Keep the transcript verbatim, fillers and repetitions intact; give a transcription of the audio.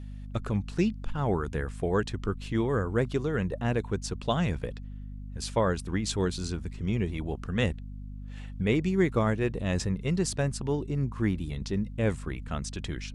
A complete power, therefore, to procure a regular and adequate supply of it, as far as the resources of the community will permit, may be regarded as an indispensable ingredient in every constitution.